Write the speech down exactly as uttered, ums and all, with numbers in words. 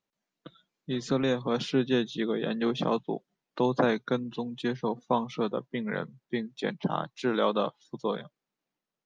以色列和世界几个研究小组都在跟踪接受放射的病人并检查治疗的副作用。